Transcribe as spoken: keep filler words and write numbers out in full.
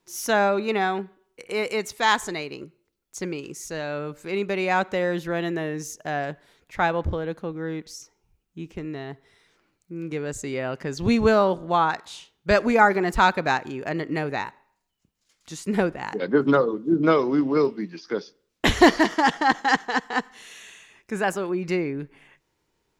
So, you know, it, it's fascinating to me. So if anybody out there is running those uh, tribal political groups, you can, uh, you can give us a yell, because we will watch. But we are going to talk about you. I know that. Just know that. Yeah, just know, just know we will be discussing. Because that's what we do.